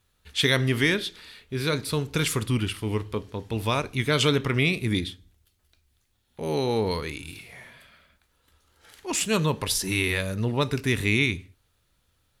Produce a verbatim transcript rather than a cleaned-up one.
Chega a minha vez e diz, olha, são três farturas, por favor, para, para, para levar. E o gajo olha para mim e diz, oi, o senhor não aparecia, não levanta-te e ri.